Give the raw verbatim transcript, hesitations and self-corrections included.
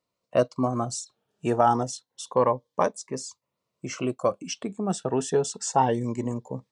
Etmonas Ivanas Skoropadskis išliko ištikimas Rusijos sąjungininku.